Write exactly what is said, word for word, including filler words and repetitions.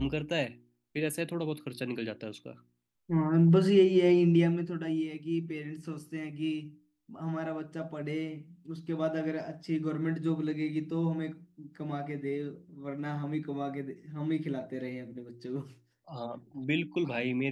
काम करता है, फिर ऐसे थोड़ा बहुत खर्चा निकल जाता है उसका। हाँ, बस यही है इंडिया में थोड़ा ये है कि पेरेंट्स सोचते हैं कि हमारा बच्चा पढ़े, उसके बाद अगर अच्छी गवर्नमेंट जॉब लगेगी तो हमें कमा के दे, वरना हम ही कमा के दे, हम ही खिलाते रहे अपने बच्चों को। हाँ बिल्कुल भाई,